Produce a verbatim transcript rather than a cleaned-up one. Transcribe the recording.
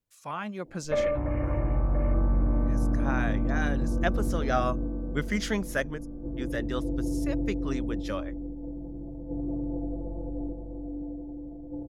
Find your position in the world. Yes, God. Yeah, this episode, y'all, we're featuring segments that deal specifically with joy.